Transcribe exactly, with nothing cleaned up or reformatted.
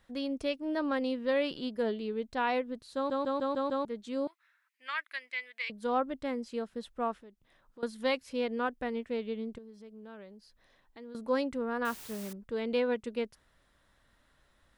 Din, taking the money very eagerly, retired with so the Jew, not content with the exorbitancy of his profit, was vexed he had not penetrated into his ignorance, and was going to run after him, to endeavour to get